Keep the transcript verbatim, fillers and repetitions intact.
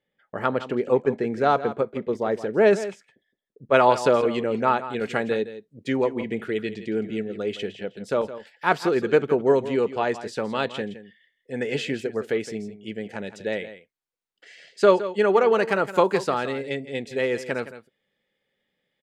Or how much do we open things up and put people's lives at risk, but also, you know, not, you know, trying to do what we've been created to do and be in relationship. And so absolutely the biblical worldview applies to so much and in the issues that we're facing even kind of today. So, you know, what I want to kind of focus on in, in today is kind of